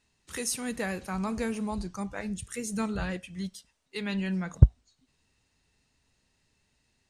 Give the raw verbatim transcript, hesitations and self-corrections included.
Pression était un engagement de campagne du président de la République, Emmanuel Macron.